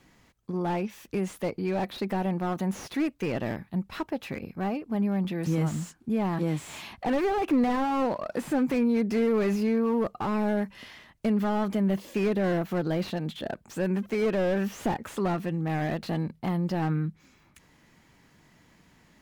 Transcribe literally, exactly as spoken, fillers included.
life is that you actually got involved in street theater and puppetry, right? When you were in Jerusalem. Yes. Yeah. Yes. And I feel like now something you do is you are involved in the theater of relationships and the theater of sex, love, and marriage. And, and um,